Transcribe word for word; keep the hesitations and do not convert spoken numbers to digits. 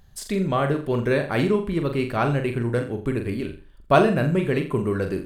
Austin மாடு போன்ற ஐரோப்பிய வகை கால்நடைகளுடன் ஒப்பிடுகையில் பல நன்மைகளைக் கொண்டுள்ளது.